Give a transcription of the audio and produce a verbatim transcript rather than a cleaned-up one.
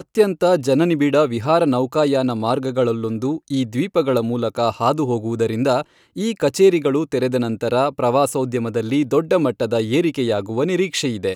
ಅತ್ಯಂತ ಜನನಿಬಿಡ ವಿಹಾರ ನೌಕಾಯಾನ ಮಾರ್ಗಗಳಲ್ಲೊಂದು ಈ ದ್ವೀಪಗಳ ಮೂಲಕ ಹಾದುಹೋಗುವುದರಿಂದ ಈ ಕಚೇರಿಗಳು ತೆರೆದ ನಂತರ ಪ್ರವಾಸೋದ್ಯಮದಲ್ಲಿ ದೊಡ್ಡ ಮಟ್ಟದ ಏರಿಕೆಯಾಗುವ ನಿರೀಕ್ಷೆಯಿದೆ.